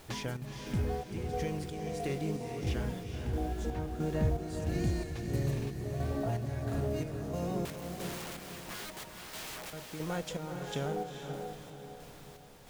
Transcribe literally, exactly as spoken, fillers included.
These dreams give me steady motion. So could I be sleeping when I come before? I'll be my charger.